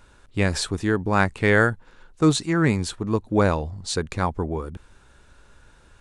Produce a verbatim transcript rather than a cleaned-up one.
"Yes, with your black hair, those earrings would look well," said Cowperwood.